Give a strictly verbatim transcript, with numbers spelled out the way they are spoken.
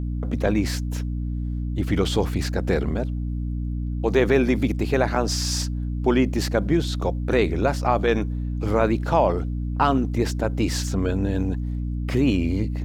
kapitalist i filosofiska termer. Och det är väldigt viktigt, hela hans politiska budskap präglas av en radikal antistatism, en, en krig